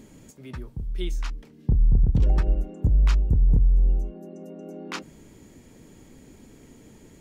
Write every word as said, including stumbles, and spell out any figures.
Video. Peace.